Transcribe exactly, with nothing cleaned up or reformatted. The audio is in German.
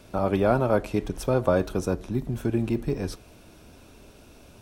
Ariane-Rakete zwei weitere Satelliten für den G P S.